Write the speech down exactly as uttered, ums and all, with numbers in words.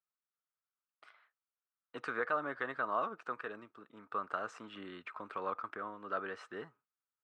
E tu viu aquela mecânica nova que estão querendo impl- implantar, assim, de, de controlar o campeão no W S D?